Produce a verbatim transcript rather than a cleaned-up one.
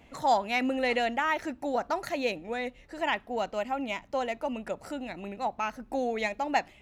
ของไงมึงเลยเดินได้คือกูต้องเขย่งเว้ยคือขนาดกูตัวเท่านี้ตัวเล็กกว่ามึงเกือบครึ่งอ่ะมึงนึกออกปะคือกูยังต้องแบบ